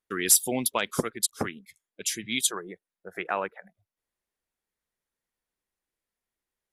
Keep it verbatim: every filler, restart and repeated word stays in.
is formed by Crooked Creek, a tributary of the Allegheny.